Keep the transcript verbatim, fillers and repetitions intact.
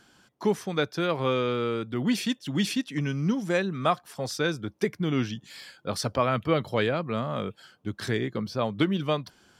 cofondateur euh, de WeFit. WeFit, une nouvelle marque française de technologie. Alors, ça paraît un peu incroyable hein, de créer comme ça en deux mille vingt-trois